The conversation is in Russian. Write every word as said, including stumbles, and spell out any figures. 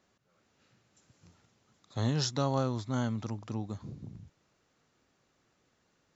конечно давай узнаем друг друга